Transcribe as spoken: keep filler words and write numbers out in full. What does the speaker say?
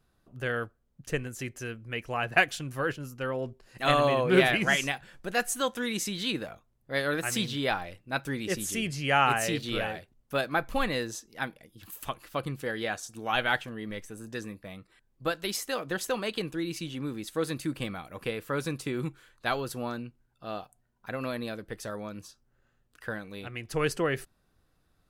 their tendency to make live action versions of their old animated oh, movies. Yeah, right now. But that's still three D C G though, right? Or that's I C G I, mean, not three D C G. It's C G I. It's C G I. But, but my point is, I'm fuck, fucking fair. Yes, live action remakes. That's a Disney thing. But they still they're still making three D C G movies. Frozen two came out. Okay, Frozen two. That was one. Uh, I don't know any other Pixar ones currently. I mean, Toy Story